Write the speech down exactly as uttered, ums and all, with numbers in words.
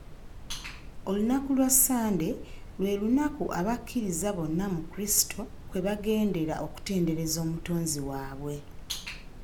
Olunaku lwa Sande lwe lunaku abakkiriza bonna mu Kristo kwe bagendera okutendereza omutonzi waabwe.